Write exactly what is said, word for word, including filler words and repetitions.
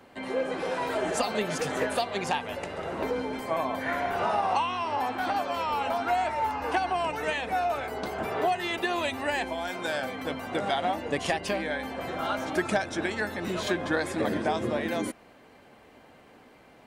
Something's, something's happened. Oh. Oh, come on, ref! Come on, ref! What are you doing, ref? Behind the, the, the batter. The catcher? Yeah. To catch it, do you reckon he should dress him like a Darth Vader?